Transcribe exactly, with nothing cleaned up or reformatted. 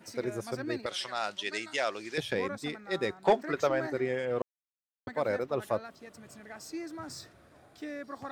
Sì, ma se dei personaggi e dei dialoghi decenti ed è completamente ri- parere dal fatto